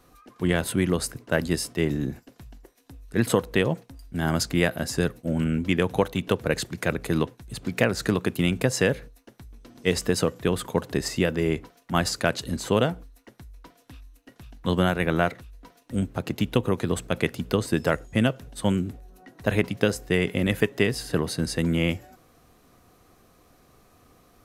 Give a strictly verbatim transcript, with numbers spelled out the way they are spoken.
voy a subir los detalles del, del sorteo. Nada más quería hacer un video cortito para explicar qué es lo, explicarles qué es lo que tienen que hacer. Este sorteo es cortesía de My Scotch and Soda. Nos van a regalar un paquetito, creo que dos paquetitos de Dark Pinup. Son tarjetitas de N F Ts, se los enseñé